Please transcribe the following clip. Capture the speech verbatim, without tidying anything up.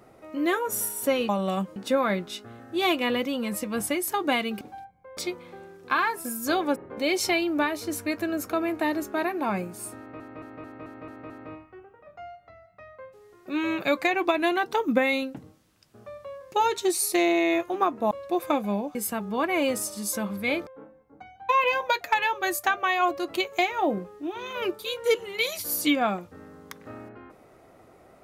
Não sei, George. E aí, galerinha, se vocês souberem que azul, deixa aí embaixo escrito nos comentários para nós. Hum, eu quero banana também. Pode ser uma bola, por favor. Que sabor é esse de sorvete? Caramba, caramba, está maior do que eu. Hum, que delícia.